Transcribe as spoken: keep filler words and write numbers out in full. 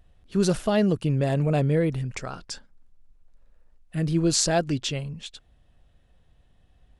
He was a fine-looking man when I married him, Trot, and he was sadly changed.